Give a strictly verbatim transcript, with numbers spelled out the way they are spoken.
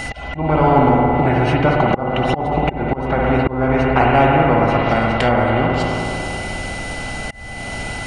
Número uno, necesitas comprar tu hosting que te cuesta diez dólares al año, lo vas a pagar cada año.